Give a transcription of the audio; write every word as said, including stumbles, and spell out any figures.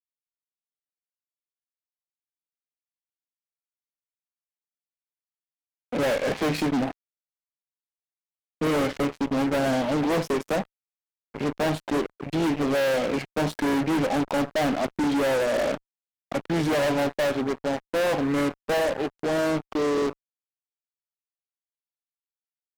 Ouais, effectivement. Oui, effectivement. Ben, en gros, c'est ça. Je pense que vivre, euh, je pense que vivre en campagne a plusieurs, euh, a plusieurs avantages et des points forts, mais pas au point que